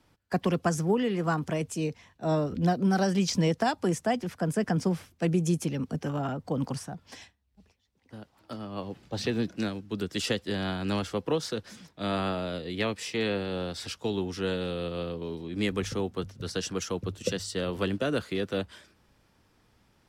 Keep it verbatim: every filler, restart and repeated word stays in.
которые позволили вам пройти э, на, на различные этапы и стать, в конце концов, победителем этого конкурса? Последовательно буду отвечать на ваши вопросы. Я вообще со школы уже имею большой опыт, достаточно большой опыт участия в олимпиадах, и это